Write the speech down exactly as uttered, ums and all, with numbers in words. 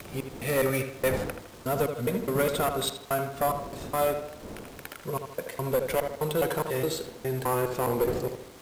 Here we have another link, the rate up this time five, right, combat truck onto the compass, and I found it.